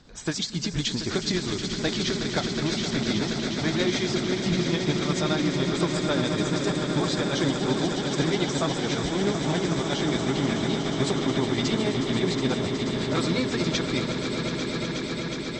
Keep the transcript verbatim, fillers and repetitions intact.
Статический тип личности характеризует такие черты, как коммунистическая деятельность, проявляющаяся в коллективизме, интернационализме, высокой социальной ответственности, творческое отношение к труду, стремление к самосовершенствованию, гуманизм в отношении с другими людьми, высокая культура поведения и стремимость к недостатку. Разумеется, эти черты